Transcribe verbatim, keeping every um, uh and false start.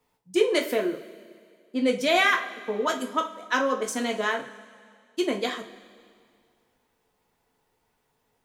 dinne fello ina jeeya ko waɗi hoɓɓe arooɓe Sénégal ina njaha